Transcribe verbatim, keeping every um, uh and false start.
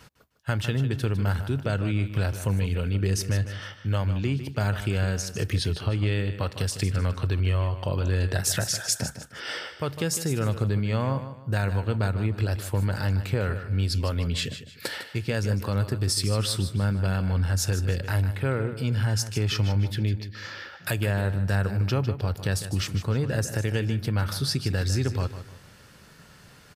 همچنین به طور محدود بر روی یک پلتفرم ایرانی به اسم ناملیک برخی از اپیزودهای پادکست ایران آکادمیا قابل دسترس هستند. پادکست ایران آکادمیا در واقع بر روی پلتفرم انکر میزبانی میشه. یکی از امکانات بسیار سودمند و منحصر به انکر این هست که شما میتونید اگر در اونجا به پادکست گوش میکنید از طریق لینک مخصوصی که در زیر پادکست